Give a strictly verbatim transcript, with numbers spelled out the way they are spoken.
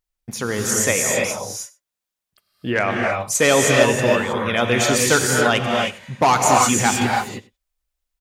Answer is sales. Yeah, yeah. Sales and editorial. You know, there's just certain like boxes you have to